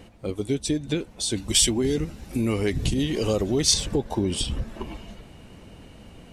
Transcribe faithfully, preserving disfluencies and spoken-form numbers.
Bdu-tt-id seg uswir n uheggi ɣer wis ukkuẓ.